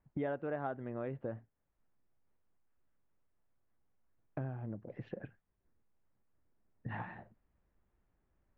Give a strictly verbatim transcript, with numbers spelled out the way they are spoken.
Y ahora tú eres admin, ¿oíste? Ah, no puede ser. Ah,